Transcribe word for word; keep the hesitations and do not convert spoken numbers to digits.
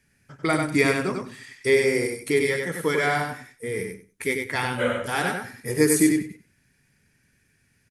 planteando, eh, quería que fuera, eh, que cantara, es decir,